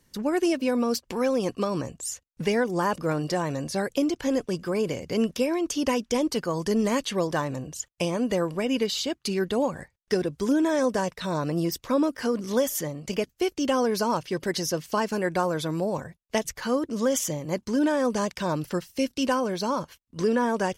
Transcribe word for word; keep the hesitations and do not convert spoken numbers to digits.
worthy of your most brilliant moments. Their lab-grown diamonds are independently graded and guaranteed identical to natural diamonds, and they're ready to ship to your door. Go to Blue Nile dot com and use promo code LISTEN to get fifty dollars off your purchase of five hundred dollars or more. That's code LISTEN at Blue Nile dot com for fifty dollars off. Blue Nile dot